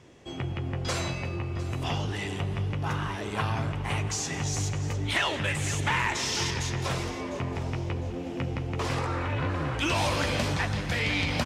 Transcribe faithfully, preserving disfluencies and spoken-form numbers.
Fallen by our axis, helmet smashed. Glory and fame.